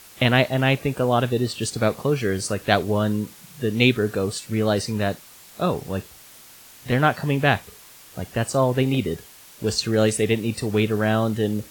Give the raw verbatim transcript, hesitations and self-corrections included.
And I and I think a lot of it is just about closure. Is like that one, the neighbor ghost realizing that, oh, like, they're not coming back. Like, that's all they needed, was to realize they didn't need to wait around and